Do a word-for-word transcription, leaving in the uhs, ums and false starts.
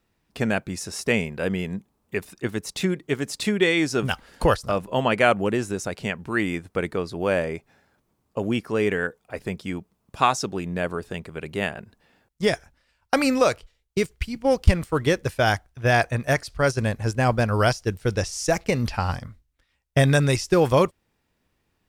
can that be sustained? I mean, if if it's two if it's two days of no, of course not. of oh my God, what is this? I can't breathe, but it goes away. A week later, I think you possibly never think of it again. Yeah. I mean, look, if people can forget the fact that an ex-president has now been arrested for the second time and then they still vote,